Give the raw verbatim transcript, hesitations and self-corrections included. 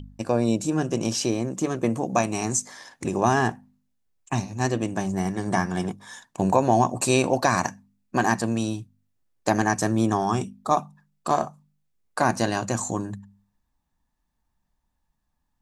ในกรณีที่มันเป็น exchange ที่มันเป็นพวก Binance หรือว่าไอ้น่าจะเป็น Binance ดังๆอะไรเนี่ยผมก็มองว่าโอเคโอกาสอะมันอาจจะมีแต่มันอาจจะมีน้อยก็ก็ก็อาจจะแล้วแต่คน